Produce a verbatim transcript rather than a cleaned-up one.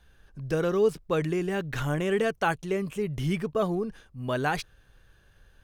दररोज पडलेल्या घाणेरड्या ताटल्यांचे ढीग पाहून मला